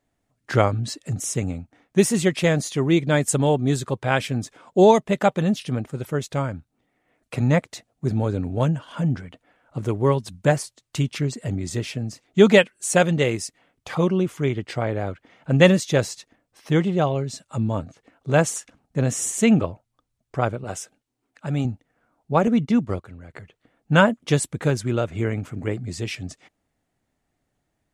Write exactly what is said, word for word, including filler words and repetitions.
drums, and singing. This is your chance to reignite some old musical passions or pick up an instrument for the first time. Connect with more than one hundred of the world's best teachers and musicians. You'll get seven days totally free to try it out, and then it's just thirty dollars a month, less than a single private lesson. I mean, why do we do Broken Record? Not just because we love hearing from great musicians.